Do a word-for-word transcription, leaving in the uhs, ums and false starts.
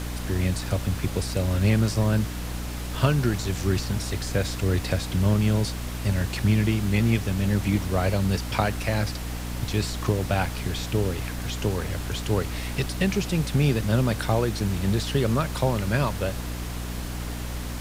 experience helping people sell on Amazon, hundreds of recent success story testimonials in our community, many of them interviewed right on this podcast. Just scroll back here, story after story after story. It's interesting to me that none of my colleagues in the industry, I'm not calling them out, but